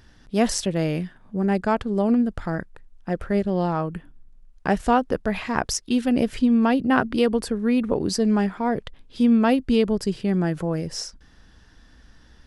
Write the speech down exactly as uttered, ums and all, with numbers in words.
Yesterday, when I got alone in the park, I prayed aloud. I thought that perhaps, even if he might not be able to read what was in my heart, he might be able to hear my voice.